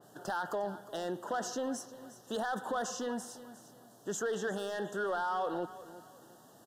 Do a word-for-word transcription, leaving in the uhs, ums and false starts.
tackle. And questions, if you have questions, just raise your hand throughout and we'll